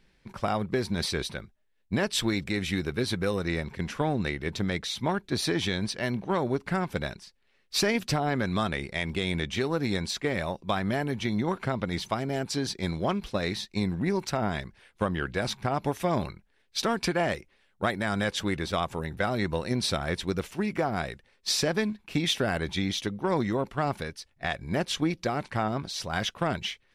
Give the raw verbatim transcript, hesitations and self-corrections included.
Cloud Business System. NetSuite gives you the visibility and control needed to make smart decisions and grow with confidence. Save time and money and gain agility and scale by managing your company's finances in one place in real time from your desktop or phone. Start today. Right now, NetSuite is offering valuable insights with a free guide, seven key strategies to grow your profits at netsuite.com slash crunch.